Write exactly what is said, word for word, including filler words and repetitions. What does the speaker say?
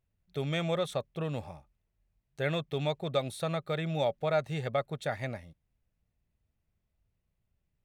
ତୁମେ ମୋର ଶତୃ ନୁହଁ, ତେଣୁ ତୁମକୁ ଦଂଶନ କରି ମୁଁ ଅପରାଧୀ ହେବାକୁ ଚାହେଁ ନାହିଁ ।